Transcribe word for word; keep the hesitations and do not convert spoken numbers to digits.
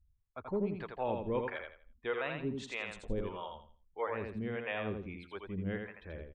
According to Paul Broca, their language stands quite alone, or has mere analogies with the American type.